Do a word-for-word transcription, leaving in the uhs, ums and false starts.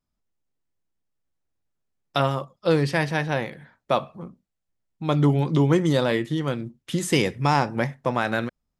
เออเออใช่ใช่ใช่แบบมันดูดูไม่มีอะไรที่มันพิเศษมากไหมประมาณนั้นไหม